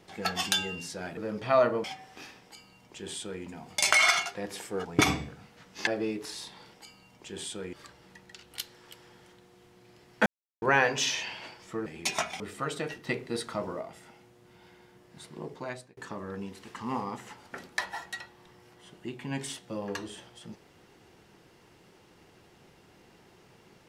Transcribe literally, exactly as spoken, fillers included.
gonna be inside the impeller, but just so you know, that's for later. five eighths, just so you wrench for here. We first have to take this cover off. This little plastic cover needs to come off so we can expose some.